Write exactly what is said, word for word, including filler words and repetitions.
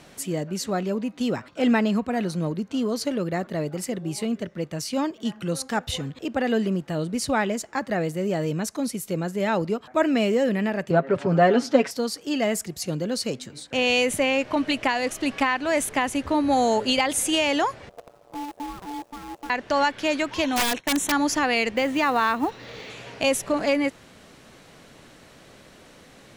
visual y auditiva. El manejo para los no auditivos se logra a través del servicio de interpretación y closed caption, y para los limitados visuales a través de diademas con sistemas de audio por medio de una narrativa profunda de los textos y la descripción de los hechos. Es eh, complicado explicarlo, es casi como ir al cielo, todo aquello que no alcanzamos a ver desde abajo. Es, en